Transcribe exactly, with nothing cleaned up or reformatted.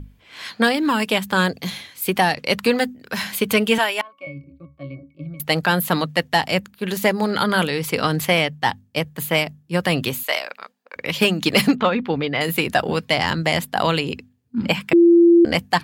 No en mä oikeastaan sitä, että kyllä mä sitten sen kisan jälkeen juttelin ihmisten kanssa, mutta että, että kyllä se mun analyysi on se, että, että se jotenkin se henkinen toipuminen siitä U T M B:stä oli ehkä, että